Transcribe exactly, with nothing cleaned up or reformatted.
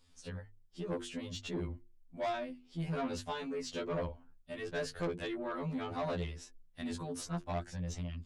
Sir, he looked strange too. Why, he had on his fine lace jabot, and his best coat that he wore only on holidays, and his gold snuff-box in his hand.